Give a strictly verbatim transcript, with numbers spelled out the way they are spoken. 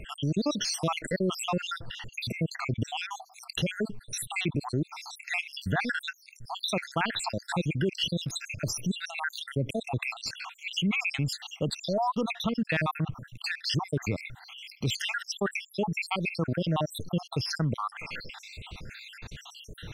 looks like in the house in a dial ten stable. That also Fraxel has a good chance of stealing the Bulldogs, which means it's all going to come down to Georgia. The Stars were able to have their winners in December.